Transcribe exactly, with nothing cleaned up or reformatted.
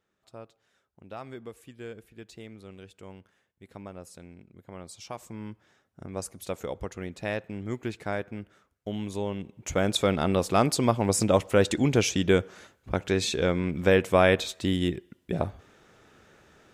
hat. Und da haben wir über viele, viele Themen so in Richtung, wie kann man das denn, wie kann man das schaffen, was gibt es da für Opportunitäten, Möglichkeiten, um so einen Transfer in ein anderes Land zu machen? Und was sind auch vielleicht die Unterschiede praktisch ähm, weltweit, die, ja,